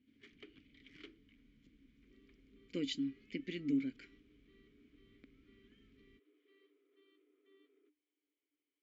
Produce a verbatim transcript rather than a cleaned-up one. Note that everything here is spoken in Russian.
Точно, ты придурок.